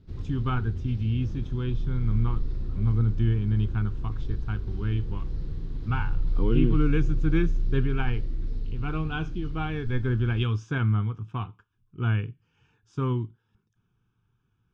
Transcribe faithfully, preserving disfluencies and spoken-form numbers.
to you about the T D E situation. I'm not I'm not gonna do it in any kind of fuck shit type of way, but man, oh, people who listen to this, they be like, if I don't ask you about it, they're gonna be like, yo, Sam, man, what the fuck? Like, so